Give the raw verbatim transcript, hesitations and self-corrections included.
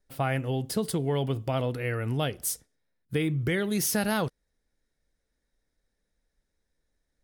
an old tilt-a-whirl with bottled air and lights. They barely set out.